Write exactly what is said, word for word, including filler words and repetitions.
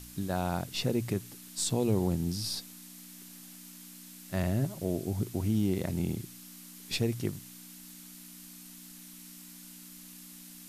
لشركة SolarWinds آه وهي يعني شركة